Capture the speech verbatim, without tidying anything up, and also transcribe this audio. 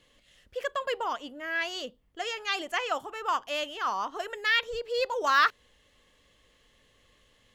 พี่ก็ต้องไปบอกอีกไงแล้วยังไงหรือจะให้โยเขาไปบอกเองนี่หรอเฮ้ยมันหน้าที่พี่ปะวะ